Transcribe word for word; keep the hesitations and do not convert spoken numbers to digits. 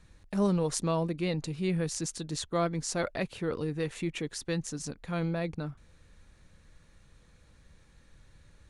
Eleanor smiled again to hear her sister describing so accurately their future expenses at Combe Magna.